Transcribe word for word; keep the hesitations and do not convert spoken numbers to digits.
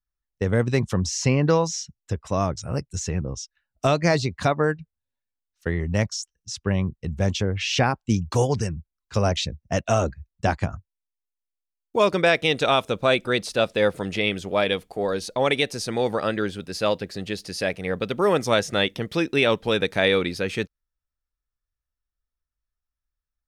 They have everything from sandals to clogs. I like the sandals. UGG has you covered for your next spring adventure. Shop the Golden Collection at U G G dot com. Welcome back into Off the Pike. Great stuff there from James White, of course. I want to get to some over-unders with the Celtics in just a second here, but the Bruins last night completely outplay the Coyotes. I should